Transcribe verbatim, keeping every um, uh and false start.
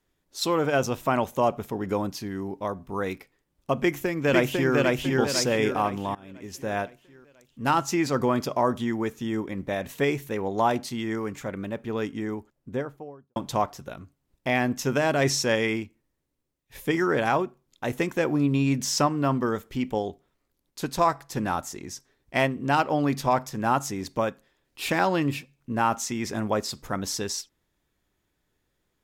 Sort of as a final thought before we go into our break, a big thing that big I hear that I hear say hear, online hear, is that Nazis are going to argue with you in bad faith. They will lie to you and try to manipulate you. Therefore, don't talk to them. And to that I say, figure it out. I think that we need some number of people to talk to Nazis. And not only talk to Nazis, but challenge Nazis and white supremacists